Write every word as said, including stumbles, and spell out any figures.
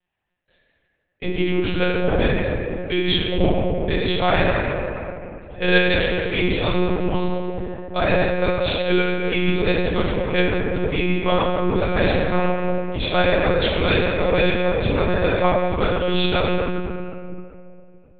Ich, ich, ich weiß, ich weiß, ich weiß,